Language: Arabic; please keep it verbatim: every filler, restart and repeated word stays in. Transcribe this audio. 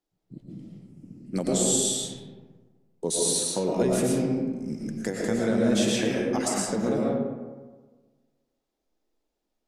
نبص. بص، هو الايفون ككاميرا ماشي، احسن كاميرا